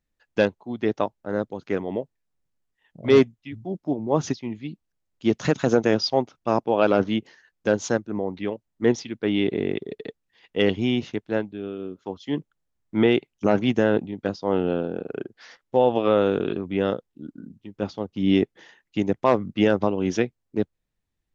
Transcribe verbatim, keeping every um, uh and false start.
d'un coup d'État à n'importe quel moment. Ouais. Mais du coup, pour moi, c'est une vie qui est très, très intéressante par rapport à la vie d'un simple mendiant, même si le pays est, est riche et plein de fortune. Mais la vie d'un- d'une personne euh, pauvre euh, ou bien d'une personne qui est, qui n'est pas bien valorisée n'est